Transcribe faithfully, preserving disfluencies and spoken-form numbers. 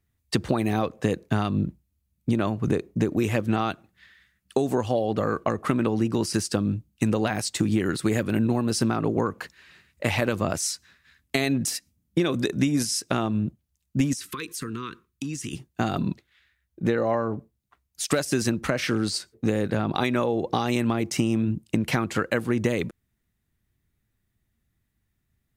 to point out that, um, you know, that, that we have not overhauled our, our criminal legal system in the last two years. We have an enormous amount of work ahead of us. And, you know, th- these um, these fights are not easy. Um, there are stresses and pressures that um, I know I and my team encounter every day.